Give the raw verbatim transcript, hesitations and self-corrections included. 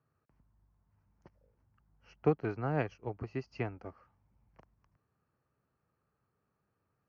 что ты знаешь об ассистентах